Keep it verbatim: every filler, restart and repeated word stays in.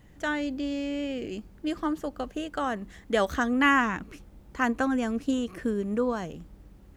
ใจดีมีความสุขกับพี่ก่อนเดี๋ยวครั้งหน้าทันต้องเลี้ยงพี่คืนด้วย